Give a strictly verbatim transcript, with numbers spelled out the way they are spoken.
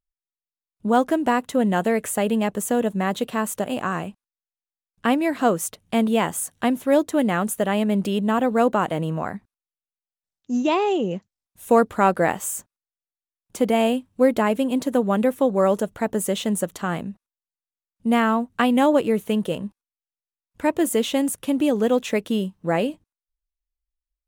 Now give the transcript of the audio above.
Welcome back to another exciting episode of Magicast dot A I. I'm your host, and yes, I'm thrilled to announce that I am indeed not a robot anymore. Yay! For progress. Today, we're diving into the wonderful world of prepositions of time. Now, I know what you're thinking. Prepositions can be a little tricky, right?